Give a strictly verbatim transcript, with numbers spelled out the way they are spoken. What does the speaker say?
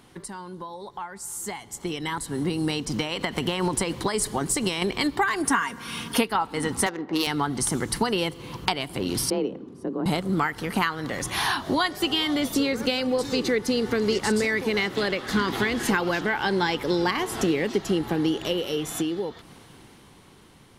Tone Bowl are set. The announcement being made today that the game will take place once again in prime time. Kickoff is at seven p m on December twentieth at F A U Stadium. So go ahead and mark your calendars. Once again, this year's game will feature a team from the American Athletic Conference. However, unlike last year, the team from the A A C will